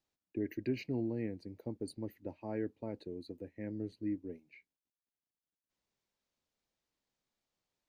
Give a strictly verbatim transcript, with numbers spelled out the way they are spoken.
Their traditional lands encompass much of the higher plateaus of the Hamersley Range.